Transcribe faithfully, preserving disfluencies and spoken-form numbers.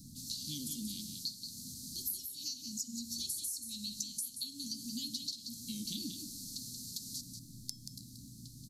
Chloroformate. Let's see what happens when we place the ceramic disc in the liquid nitrogen. Okay.